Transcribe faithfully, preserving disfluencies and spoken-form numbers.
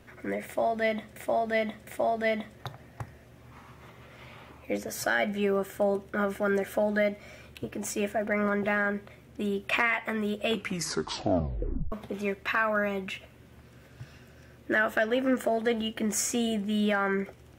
And they're folded, folded, folded. Here's a side view of fold of when they're folded. You can see if I bring one down, the cat and the A P six with your power edge. Now if I leave them folded, you can see the um,